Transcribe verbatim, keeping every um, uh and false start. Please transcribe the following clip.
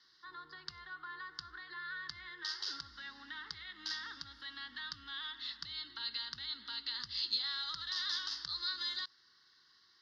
Anoche quiero balas sobre la arena, no soy una ajena, no sé nada más. Ven pa' acá, ven pa' acá, y ahora